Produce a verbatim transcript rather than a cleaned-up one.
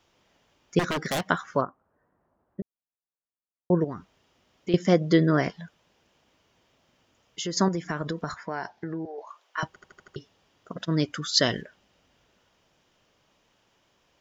des regrets parfois, au loin, des fêtes de Noël. Je sens des fardeaux parfois lourds à porter quand on est tout seul.